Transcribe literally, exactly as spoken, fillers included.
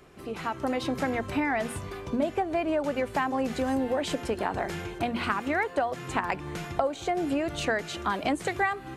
If you have permission from your parents, make a video with your family doing worship together and have your adult tag Ocean View Church on Instagram